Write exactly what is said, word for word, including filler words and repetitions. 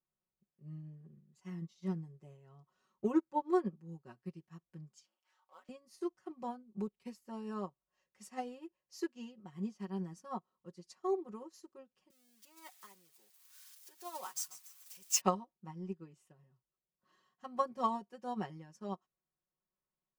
음, 사연 주셨는데요. 올봄은 뭐가 그리 바쁜지 어린 쑥 한 번 못 캤어요. 그 사이 쑥이 많이 자라나서 어제 처음으로 쑥을 캔 게 아니고 뜯어와서 데쳐 말리고 있어요. 한 번 더 뜯어 말려서